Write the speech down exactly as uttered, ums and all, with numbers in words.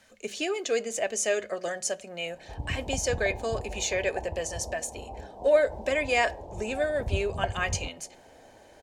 If you enjoyed this episode or learned something new, I'd be so grateful if you shared it with a business bestie. Or better yet, leave a review on iTunes.